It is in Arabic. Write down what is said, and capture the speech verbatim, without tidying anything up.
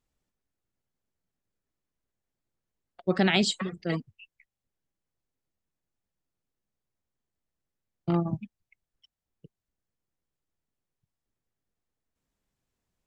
هو كان عايش فين طيب؟ اه.